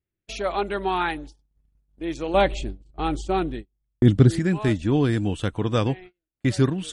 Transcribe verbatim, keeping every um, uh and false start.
Russia undermines these elections on Sunday. El presidente y yo hemos acordado que si Rusia